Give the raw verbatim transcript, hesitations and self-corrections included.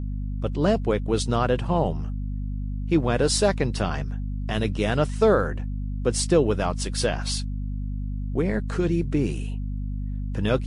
but Lampwick was not at home. He went a second time, and again a third, but still without success. Where could he be? Pinocchio